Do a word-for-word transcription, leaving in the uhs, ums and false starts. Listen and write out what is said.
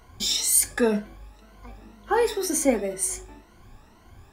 Sk. How are you supposed to say this?